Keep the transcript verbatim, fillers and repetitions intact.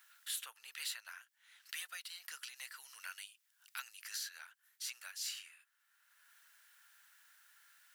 स्टकनि बेसेना बेबायदि गोग्लैनायखौ नुनानै आंनि गोसोआ जिंगा सियो।